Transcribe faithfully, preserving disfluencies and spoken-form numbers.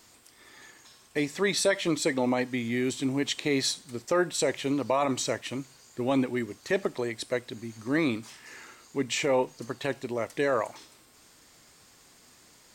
A three-section signal might be used, in which case the third section, the bottom section, the one that we would typically expect to be green, would show the protected left arrow.